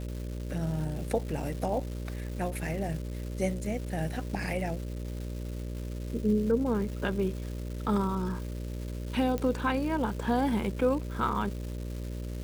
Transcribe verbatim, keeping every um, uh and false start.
uh, phúc lợi tốt, đâu phải là Gen Z uh, thất bại đâu. Ừ, đúng rồi, tại vì uh, theo tôi thấy á, là thế hệ trước họ